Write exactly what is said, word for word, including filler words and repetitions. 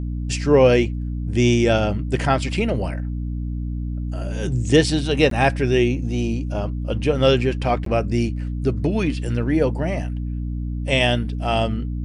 destroy the um, the concertina wire. Uh, this is again after the the um, another just talked about the the buoys in the Rio Grande, and um,